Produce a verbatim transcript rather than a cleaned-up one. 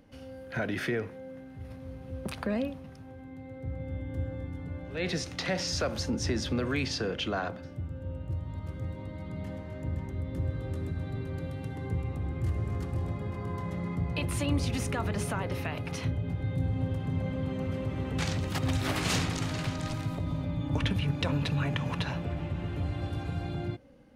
How do you feel? Great. Latest test substances from the research lab. It seems you discovered a side effect. What have you done to my daughter?